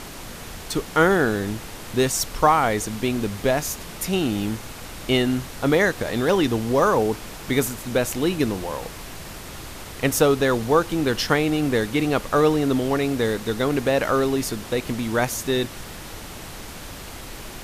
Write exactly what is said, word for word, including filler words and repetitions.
to earn this prize of being the best team in America and really the world, because it's the best league in the world. And so they're working, they're training, they're getting up early in the morning, they're they're going to bed early so that they can be rested.